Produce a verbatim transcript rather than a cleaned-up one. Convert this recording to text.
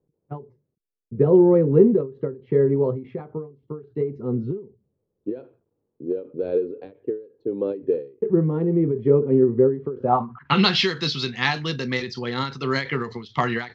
helped Delroy Lindo start a charity while he chaperones first dates on Zoom. Yep. Yep, that is accurate to my day. It reminded me of a joke on your very first album. I'm not sure if this was an ad-lib that made its way onto the record or if it was part of your act.